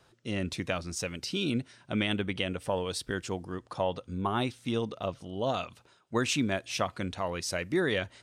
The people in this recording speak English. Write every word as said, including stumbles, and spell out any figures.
In two thousand seventeen, Amanda began to follow a spiritual group called My Field of Love, where she met Shakuntali Siberia